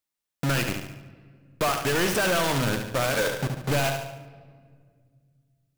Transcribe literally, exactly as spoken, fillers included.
Maybe. But there is that element, but that